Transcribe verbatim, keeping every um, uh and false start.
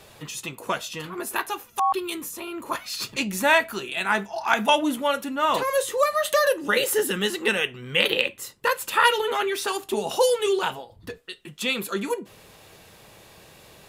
Interesting question. Thomas, that's a fucking insane question. Exactly, and I've I've always wanted to know. Thomas, whoever started racism isn't gonna admit it. That's tattling on yourself to a whole new level. D- James, are you a